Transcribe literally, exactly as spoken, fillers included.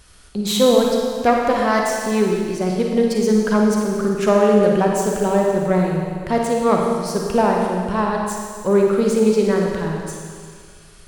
In short, Doctor Hart's theory is that hypnotism comes from controlling the blood supply of the brain, cutting off the supply from parts or increasing it in other parts.